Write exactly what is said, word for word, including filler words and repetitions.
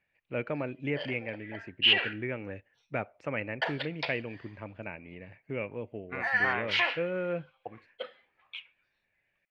แล้วก็มาเรียบเรียงกันเป็นมิวสิกวิดีโอเป็นเรื่องเลยแบบสมัยนั้นคือไม่มีใครลงทุนทำขนาดนี้นะคือแบบโอ้โหแบบดูแล้วเออผม